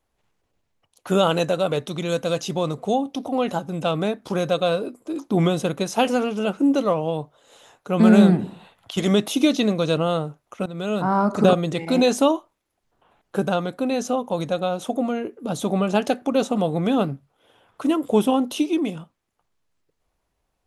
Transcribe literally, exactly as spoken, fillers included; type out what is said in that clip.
그 안에다가 메뚜기를 갖다가 집어넣고 뚜껑을 닫은 다음에 불에다가 놓으면서 이렇게 살살살 흔들어. 그러면은 음, 기름에 튀겨지는 거잖아. 그러면은 아, 그 다음에 이제 그렇네. 꺼내서 그 다음에 꺼내서 거기다가 소금을 맛소금을 살짝 뿌려서 먹으면 그냥 고소한 튀김이야.